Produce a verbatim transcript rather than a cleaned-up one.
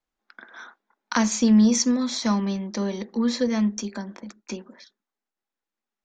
Asimismo se aumentó el uso de anticonceptivos.